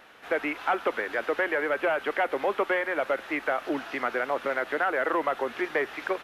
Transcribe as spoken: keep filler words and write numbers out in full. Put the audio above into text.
di Altobelli. Altobelli aveva già giocato molto bene la partita ultima della nostra nazionale a Roma contro il Messico.